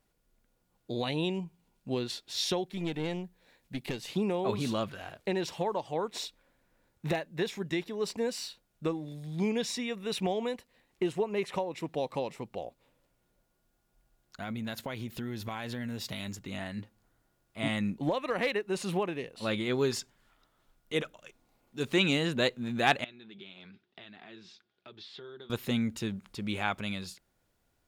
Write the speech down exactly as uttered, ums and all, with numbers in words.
Lane was soaking it in because he knows. Oh, he loved that. In his heart of hearts, that this ridiculousness, the lunacy of this moment, is what makes college football college football. I mean, that's why he threw his visor into the stands at the end. And love it or hate it, this is what it is. Like, it was it the thing is that that end of the game, and as absurd of a thing to to be happening as